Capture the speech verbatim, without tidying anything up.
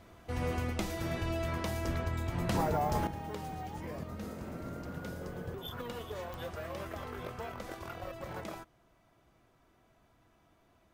Right on.